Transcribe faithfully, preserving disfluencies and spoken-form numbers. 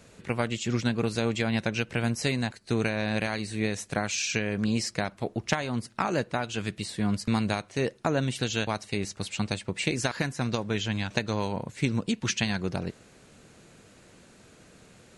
prowadzić różnego rodzaju działania także prewencyjne, które realizuje Straż Miejska, pouczając, ale także wypisując mandaty, ale myślę, że łatwiej jest posprzątać po psie i zachęcam do obejrzenia tego filmu i puszczenia go dalej.